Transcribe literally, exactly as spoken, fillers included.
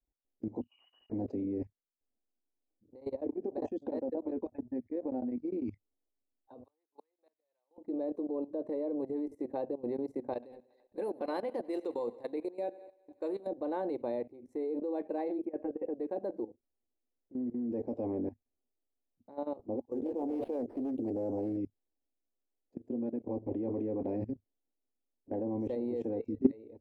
इनको करना चाहिए। नहीं यार, मैं भी तो मैं कोशिश मैं करता था तेरे को देख देख के बनाने की। अब वही वही मैं कह रहा हूँ कि मैं तो बोलता था यार मुझे भी सिखा दे, मुझे भी सिखा दे। मेरे को बनाने का दिल तो बहुत था, लेकिन यार कभी मैं बना नहीं पाया ठीक से। एक दो बार ट्राई भी किया था, दे, देखा था तू। हम्म हम्म, देखा था मैंने। हाँ। मगर बढ़िया था, हमें इसका एक्सीलेंट मिला है भाई। चित्र मैंने बहुत बढ़िया बढ़िया बनाए हैं। मैडम हमेशा सही है, खुश सही रहती है, थी। सही है।